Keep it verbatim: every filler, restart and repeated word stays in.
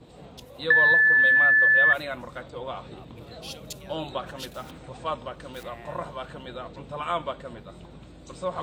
iyagoo la kulmay maanta waxyaabo aniga aan marqaati uga ahay oon baa ka mid ah wafaad baa ka mid ah qorrax baa ka mid ah cunto la'aan baa ka mid ah